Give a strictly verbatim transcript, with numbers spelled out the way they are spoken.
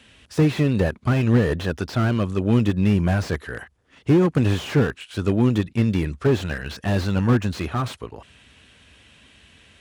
Stationed at Pine Ridge at the time of the Wounded Knee Massacre, he opened his church to the wounded Indian prisoners as an emergency hospital.